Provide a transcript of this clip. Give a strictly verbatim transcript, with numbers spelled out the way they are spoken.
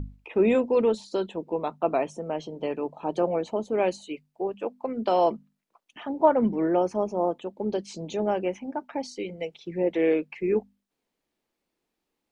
교육으로서 조금 아까 말씀하신 대로 과정을 서술할 수 있고 조금 더 한 걸음 물러서서 조금 더 진중하게 생각할 수 있는 기회를 교육